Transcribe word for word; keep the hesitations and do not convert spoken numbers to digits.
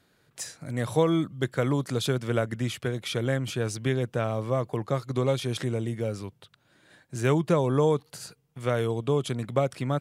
אני יכול בקלות לשבת ולהקדיש פרק שלם שיסביר את האהבה הכל כך גדולה שיש לי לליגה הזאת. זהות העולות והיורדות שנקבעת כמעט